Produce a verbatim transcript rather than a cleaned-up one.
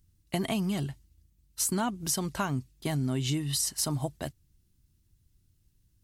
En ängel, snabb som tanken och ljus som hoppet.